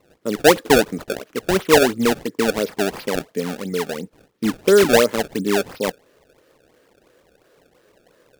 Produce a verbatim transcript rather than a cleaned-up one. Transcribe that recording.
On first collection class, the first row is basically has to do with selecting and moving. The third row has to do with select